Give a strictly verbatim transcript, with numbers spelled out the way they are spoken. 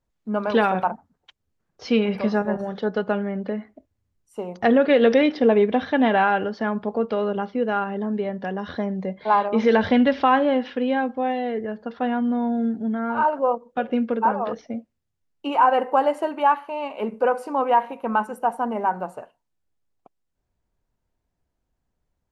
No me gusta Claro. para. Sí, es que se hace Entonces, mucho totalmente. sí, Es lo que, lo que he dicho, la vibra general, o sea, un poco todo, la ciudad, el ambiente, la gente. Y si claro. la gente falla, es fría, pues ya está fallando un- una Algo, parte importante, claro. sí. Y a ver, ¿cuál es el viaje, el próximo viaje que más estás anhelando hacer?